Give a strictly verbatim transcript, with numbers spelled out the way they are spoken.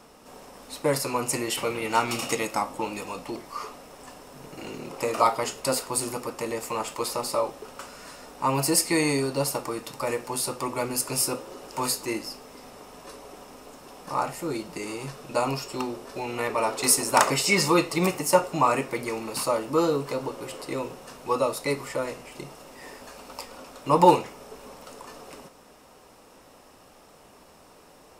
Sper să mă înțelegi pe mine, n-am internet acolo unde mă duc. Dacă aș putea să postez de pe telefon, aș posta sau... Am înțeles că e de asta pe YouTube, care poți să programezi când să postezi. Ar fi o idee, dar nu știu cum naiba la accesez. Dacă știți voi, trimiteți acum repede un mesaj. Bă, uite, bă, că știu, vă dau Skype-ul și aia, știi? No, bun.